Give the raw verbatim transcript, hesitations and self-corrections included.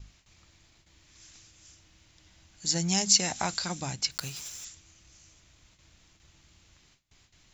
занятия акробатикой